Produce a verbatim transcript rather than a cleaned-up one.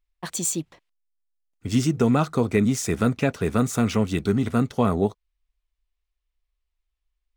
Participe. Visite Danemark organise ses vingt-quatre et vingt-cinq janvier deux mille vingt-trois à Our.